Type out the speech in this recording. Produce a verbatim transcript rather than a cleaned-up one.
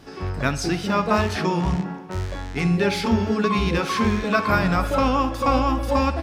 Ganz sicher bald schon, in der Schule wieder Schüler, keiner fort, fort, fort.